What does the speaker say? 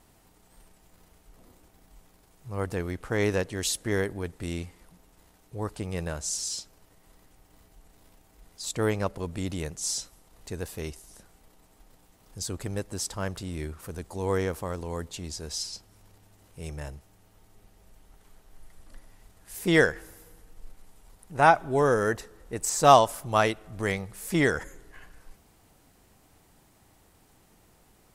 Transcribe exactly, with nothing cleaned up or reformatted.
Lord, that we pray that your Spirit would be working in us, stirring up obedience to the faith. And so commit this time to you for the glory of our Lord Jesus. Amen. Fear. That word itself might bring fear.